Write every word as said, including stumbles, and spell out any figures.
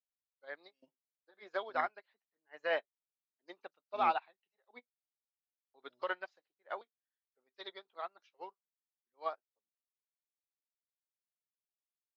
فاهمني؟ إمم. ده بيزوّد إمم. عندك حتّة الانعزال، إن أنت بتطّلع إمم. على حاجات كتير أوي، إمم. وبتقارن نَفْسك كتير أوي، فبالتالي بينتج عنّك شعور اللي هو